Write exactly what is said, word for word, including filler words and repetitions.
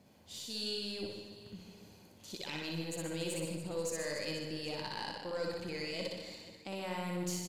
he, he, I mean, he was an amazing composer in the uh, Baroque period, and